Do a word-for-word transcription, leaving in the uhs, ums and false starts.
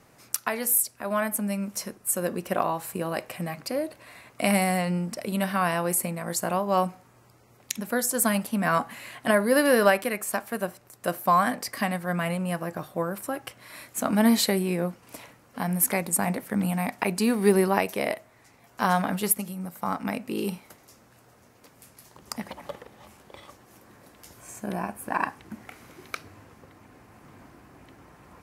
I just, I wanted something to, so that we could all feel like connected. And you know how I always say never settle? Well, the first design came out and I really, really like it, except for the, the font kind of reminded me of like a horror flick. So I'm going to show you, um, this guy designed it for me and I, I do really like it. Um, I'm just thinking the font might be, okay. So that's that.